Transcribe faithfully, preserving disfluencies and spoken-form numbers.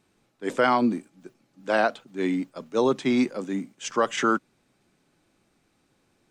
They found the, that the ability of the structure